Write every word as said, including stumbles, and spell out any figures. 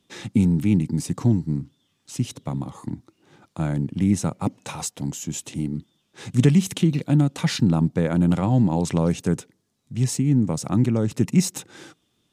in wenigen Sekunden sichtbar machen. Ein Laserabtastungssystem. Wie der Lichtkegel einer Taschenlampe einen Raum ausleuchtet. Wir sehen, was angeleuchtet ist